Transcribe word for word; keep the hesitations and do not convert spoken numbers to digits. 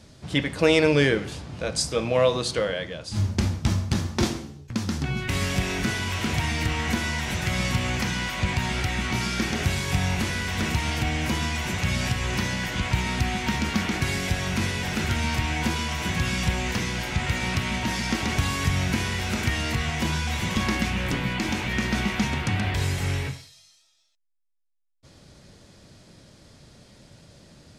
Keep it clean and lubed. That's the moral of the story, I guess.